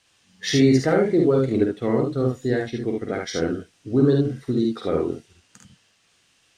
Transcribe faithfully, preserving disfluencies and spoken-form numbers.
She is currently working in the Toronto theatrical production Women Fully Clothed.